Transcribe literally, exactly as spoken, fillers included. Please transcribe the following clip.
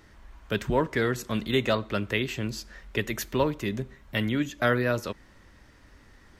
But workers on illegal plantations get exploited and huge areas of